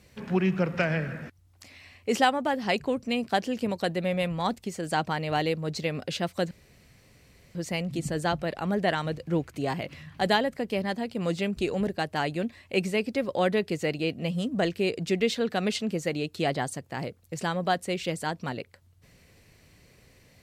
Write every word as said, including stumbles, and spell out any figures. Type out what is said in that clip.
पूरी करता है। इस्लामाबाद हाई कोर्ट ने कत्ल के मुकदमे में मौत की सजा पाने वाले मुजरिम शफकत हुसैन की सजा पर अमल दरामद रोक दिया है। अदालत का कहना था कि मुजरिम की उम्र का तयन एग्जीक्यूटिव ऑर्डर के जरिए नहीं बल्कि जुडिशल कमीशन के जरिए किया जा सकता है। इस्लामाबाद से शहजाद मालिक।